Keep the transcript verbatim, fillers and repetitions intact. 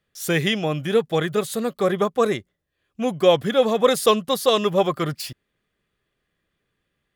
ସେହି ମନ୍ଦିର ପରିଦର୍ଶନ କରିବା ପରେ ମୁଁ ଗଭୀର ଭାବରେ ସନ୍ତୋଷ ଅନୁଭବ କରୁଛି।